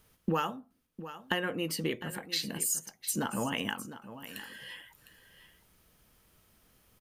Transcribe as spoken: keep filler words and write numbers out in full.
Well, well, I don't need to be a perfectionist. It's not who I am. It's not who I am.